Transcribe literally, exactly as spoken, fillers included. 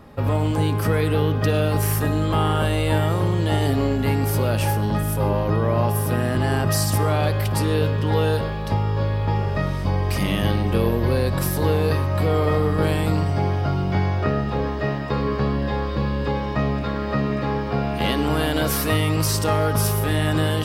I've only cradled death in my own ending, flesh from far off and abstracted lit, candle wick flickering, and when a thing starts finishing